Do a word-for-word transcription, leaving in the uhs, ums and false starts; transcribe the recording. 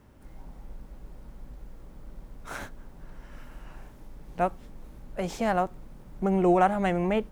แล้วไอ้เหี้ยแล้วมึงรู้แล้วทำไมมึงไม่